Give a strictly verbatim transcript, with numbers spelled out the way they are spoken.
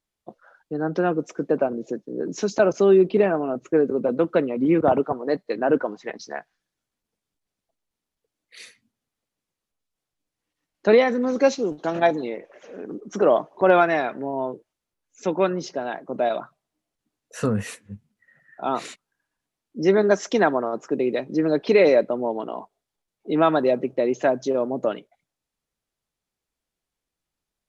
いやなんとなく作ってたんですって。そしたらそういう綺麗なものを作るってことはどっかには理由があるかもねってなるかもしれないしね。とりあえず難しく考えずに作ろう。これはね、もうそこにしかない答えは。そうですね。あ、自分が好きなものを作ってきて、自分が綺麗やと思うものを今までやってきたリサーチをもとに。